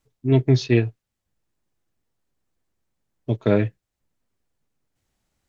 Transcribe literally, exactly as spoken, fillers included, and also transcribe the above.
Não conhecia. Ok.